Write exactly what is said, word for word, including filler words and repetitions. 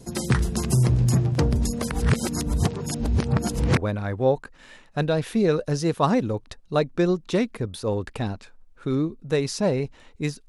when I walk, and I feel as if I looked like Bill Jacobs' old cat, who, they say, is